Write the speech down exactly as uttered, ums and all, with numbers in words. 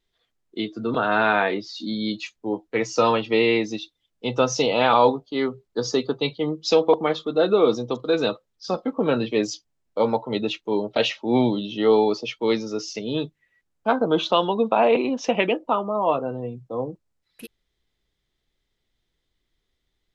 e tudo mais, e, tipo, pressão às vezes. Então, assim, é algo que eu, eu sei que eu tenho que ser um pouco mais cuidadoso. Então, por exemplo, só fico comendo às vezes uma comida, tipo, um fast food ou essas coisas assim, cara, meu estômago vai se arrebentar uma hora, né? Então,